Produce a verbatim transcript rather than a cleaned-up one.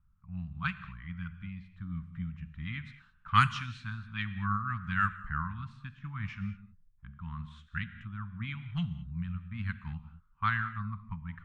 Likely that these two fugitives, conscious as they were of their perilous situation, had gone straight to their real home in a vehicle hired on the public